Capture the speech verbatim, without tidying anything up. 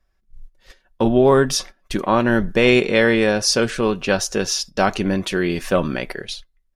Awards to honor Bay Area social justice documentary filmmakers.